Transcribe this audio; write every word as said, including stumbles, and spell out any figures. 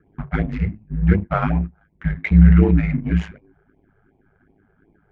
a dit, d'une part, que Cumulonimbus